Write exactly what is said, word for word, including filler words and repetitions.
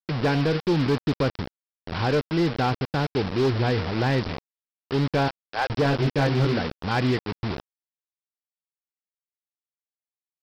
Alexander को मृत्यु पथ भारतले दासताको बोझलाई हल्लाए झैं उनका राज्याधिकारीहरूलाई मारिएको थियो।